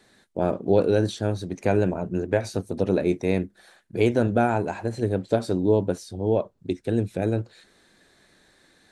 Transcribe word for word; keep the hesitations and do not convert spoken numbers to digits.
وولاد الشمس بيتكلم عن اللي بيحصل في دار الأيتام، بعيدا بقى عن الأحداث اللي كانت بتحصل جوه، بس هو بيتكلم فعلا